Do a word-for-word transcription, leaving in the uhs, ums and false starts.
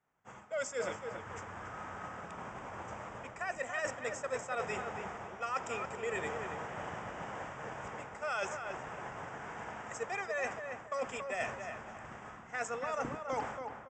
No, seriously. Because it has been accepted inside of the locking community. Because it's a bit of a funky dance. Has a lot of funk.